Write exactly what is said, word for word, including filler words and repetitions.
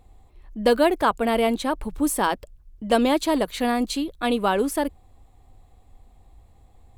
दगड कापणाऱ्यांच्या फुफ्फुसात दम्याच्या लक्षणांची आणि वाळूसारख्या